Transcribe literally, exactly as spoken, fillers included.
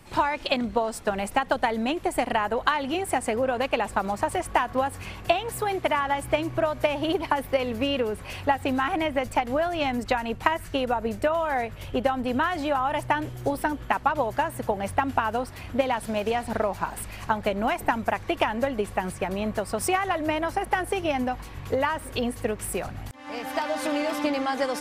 Park en Boston está totalmente cerrado. Alguien se aseguró de que las famosas estatuas en su entrada estén protegidas del virus. Las imágenes de Ted Williams, Johnny Pesky, Bobby Doerr y Dom DiMaggio ahora están, usan tapabocas con estampados de las medias rojas. Aunque no están practicando el distanciamiento social, al menos están siguiendo las instrucciones. Estados Unidos tiene más de